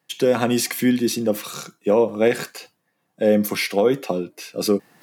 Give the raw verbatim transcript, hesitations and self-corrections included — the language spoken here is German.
habe ich das Gefühl, die sind einfach ja, recht ähm, verstreut halt. Also